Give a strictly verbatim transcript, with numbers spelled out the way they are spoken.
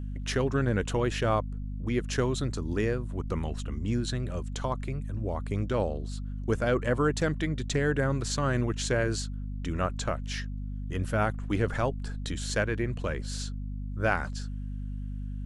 Like children in a toy shop, we have chosen to live with the most amusing of talking and walking dolls, without ever attempting to tear down the sign which says, "Do not touch." In fact, we have helped to set it in place. That